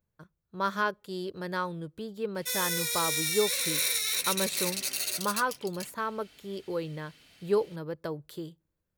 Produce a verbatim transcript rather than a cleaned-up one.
ꯃꯍꯥꯛꯀꯤ ꯃꯅꯥꯎꯅꯨꯄꯤꯒꯤ ꯃꯆꯥꯅꯨꯄꯥꯕꯨ ꯌꯣꯛꯈꯤ ꯑꯃꯁꯨꯡ ꯃꯍꯥꯛꯄꯨ ꯃꯁꯥꯃꯛꯀꯤ ꯑꯣꯏꯅ ꯌꯣꯛꯅꯕ ꯇꯧꯈꯤ꯫